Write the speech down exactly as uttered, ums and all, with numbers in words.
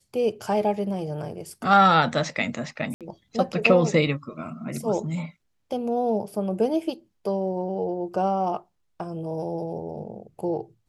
で変えられないじゃないですか。ああ、確かに確かに。ちょだっと強けど、制力がありますそう。ね。でも、そのベネフィットが、あのーこう、